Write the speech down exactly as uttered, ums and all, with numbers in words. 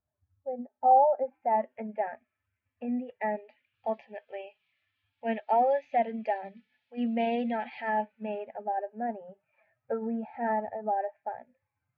When all is said and done, in the end, ultimately, when all is said and done, we may not have made a lot of money, but we had a lot of fun.